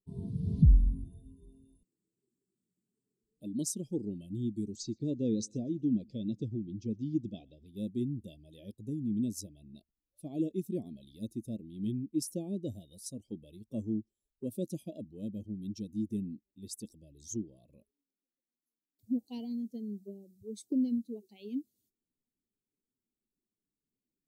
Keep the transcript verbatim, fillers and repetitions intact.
المسرح الروماني بروسيكادا يستعيد مكانته من جديد بعد غياب دام لعقدين من الزمن، فعلى إثر عمليات ترميم استعاد هذا الصرح بريقه وفتح أبوابه من جديد لاستقبال الزوار. مقارنة بوش كنا متوقعين،